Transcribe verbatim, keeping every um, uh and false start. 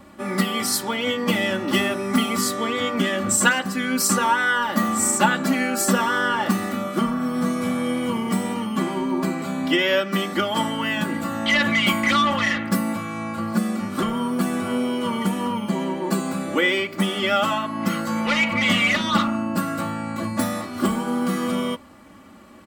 Me swinging, get me swinging, side to side, side to side. Ooh, get me going, get me going. Ooh, wake me up, wake me up.